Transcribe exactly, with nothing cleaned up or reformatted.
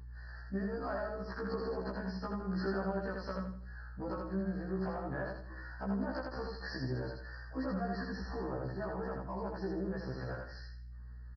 Birinin ayağının sıkıntısı ortopedistanın bir şöyle yapacaksan, bu da dümdüz yürü falan der. Ya bunlar da çok sıkıntı gider. Hocam ben şunu soruyorum. Ya hocam Allah bize iyi meslek vermiş.